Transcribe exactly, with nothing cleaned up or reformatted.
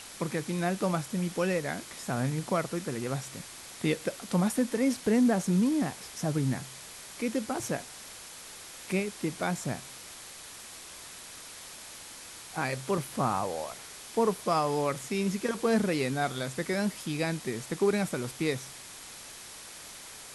Porque al final tomaste mi polera, que estaba en mi cuarto, y te la llevaste. Te, te, tomaste tres prendas mías, Sabrina. ¿Qué te pasa? ¿Qué te pasa? Ay, por favor. Por favor. Sí, ni siquiera puedes rellenarlas. Te quedan gigantes. Te cubren hasta los pies.